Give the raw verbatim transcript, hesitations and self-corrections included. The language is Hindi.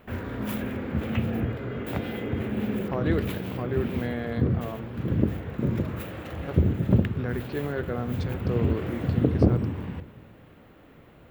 हॉलीवुड में हॉलीवुड में लड़के में अगर कराना चाहे तो लड़कियों के साथ